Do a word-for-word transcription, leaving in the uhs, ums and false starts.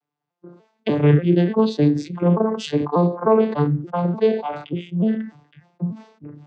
Erdibideko zentziko seko probetan parte hartu zuen.